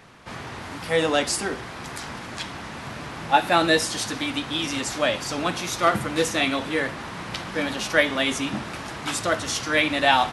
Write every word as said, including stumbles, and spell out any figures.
and carry the legs through. I found this just to be the easiest way. So once you start from this angle here, pretty much a straight lazy, you start to straighten it out.